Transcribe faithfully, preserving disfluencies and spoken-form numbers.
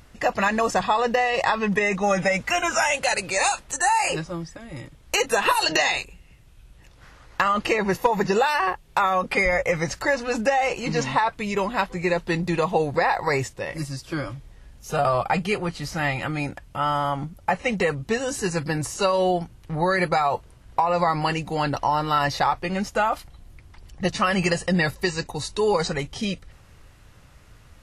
wake up and I know it's a holiday, I'm in bed going, thank goodness I ain't got to get up today. That's what I'm saying. It's a holiday. I don't care if it's fourth of July. I don't care if it's Christmas Day. You're mm-hmm. just happy you don't have to get up and do the whole rat race thing. This is true. So I get what you're saying. I mean, um, I think that businesses have been so worried about all of our money going to online shopping and stuff. They're trying to get us in their physical store, so they keep